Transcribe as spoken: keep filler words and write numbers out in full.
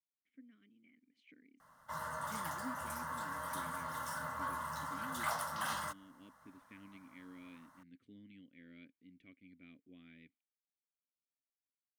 for non-unanimous juries. Uh, up to the founding era and the colonial era in talking about why